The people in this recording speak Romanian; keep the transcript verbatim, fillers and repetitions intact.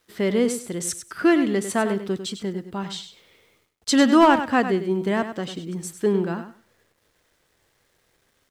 ferestre, scările sale tocite de pași, cele două arcade din dreapta și din stânga,